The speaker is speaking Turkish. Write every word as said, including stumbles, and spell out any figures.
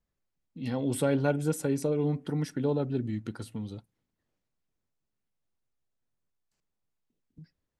Yani uzaylılar bize sayısalları unutturmuş bile olabilir büyük bir kısmımıza.